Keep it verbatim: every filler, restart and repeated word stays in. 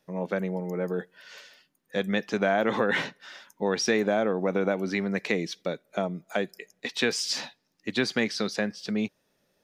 I don't know if anyone would ever admit to that or or say that or whether that was even the case. But um, I it just it just makes no sense to me.